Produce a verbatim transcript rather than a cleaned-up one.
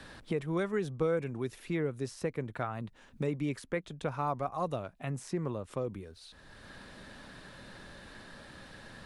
Yet whoever is burdened with fear of this second kind may be expected to harbour other and similar phobias.